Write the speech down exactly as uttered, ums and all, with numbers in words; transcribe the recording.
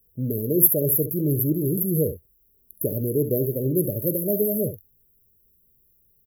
میں نے اس ٹرانسفر کی منظوری نہیں دی ہے. کیا میرے بینک اکاؤنٹ میں ڈاکہ ڈالا گیا ہے؟